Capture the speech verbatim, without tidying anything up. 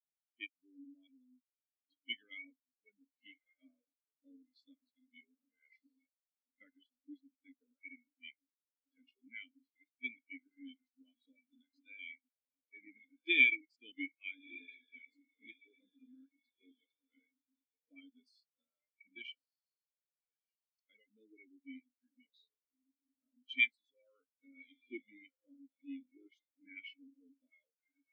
people doing the modeling to figure out when the peak of all of this stuff is going to be over nationally. In fact, there's reason to think that we're hitting the peak potentially now. It's been the peak, maybe it just drops off the next day. Maybe even if it did, it would still be high in two thousand. twenty-four hundred Americans killed yesterday by this uh, condition. I don't know what it will be in three weeks. Um, chances are uh, it could be on the worst national profile